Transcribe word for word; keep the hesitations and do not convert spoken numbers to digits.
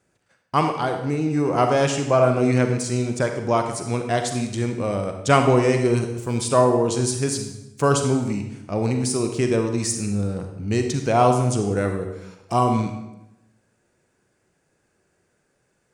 I'm, I mean, you. I've asked you about it. I know you haven't seen Attack the Block. It's when actually Jim, uh, John Boyega from Star Wars, his his first movie uh, when he was still a kid, that released in the mid two thousands or whatever. Um,